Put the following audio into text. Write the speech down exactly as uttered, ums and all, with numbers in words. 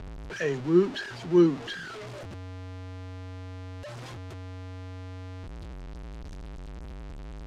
A woot woot.